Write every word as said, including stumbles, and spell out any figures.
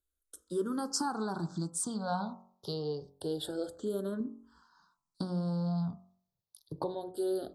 Y en una charla reflexiva que, que ellos dos tienen, eh, como que